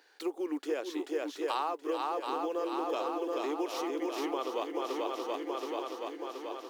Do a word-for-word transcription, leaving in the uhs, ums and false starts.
চিত্রকুল উঠে আসে উঠে আসে আ ব্রহ্মণাল লোকা দেবর্ষি মানবা মানবা মানবা